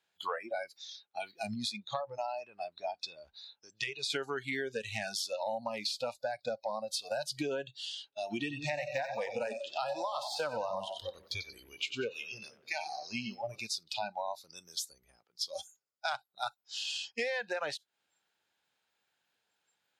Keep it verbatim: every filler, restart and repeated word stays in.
great. I've, I've, I'm using Carbonite, and I've got uh, the data server here that has uh, all my stuff backed up on it, so that's good. Uh, we didn't panic that way, but I, I lost several hours of productivity, which really, you know, golly, you want to get some time off, and then this thing happened. So, and then I